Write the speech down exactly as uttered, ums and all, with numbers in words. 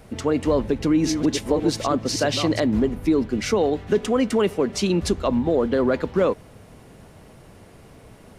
In twenty twelve victories, which focused on possession and midfield control, the twenty twenty-four team took a more direct approach.